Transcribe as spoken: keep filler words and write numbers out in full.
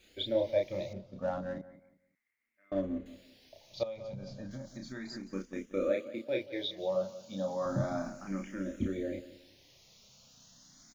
There's no effect when it hits the ground or anything. Um, so like I said, it's, it's very simplistic, but like if you play Gears of War, you know, or uh, I know Tournament three or anything,